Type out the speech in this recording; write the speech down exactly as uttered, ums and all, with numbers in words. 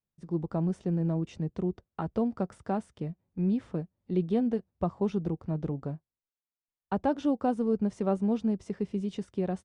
глубокомысленный научный труд о том, как сказки, мифы, легенды похожи друг на друга. А также указывают на всевозможные психофизические расстройства,